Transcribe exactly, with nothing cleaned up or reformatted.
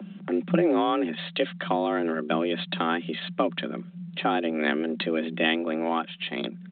And putting on his stiff collar and rebellious tie, he spoke to them, chiding them, and to his dangling watch chain.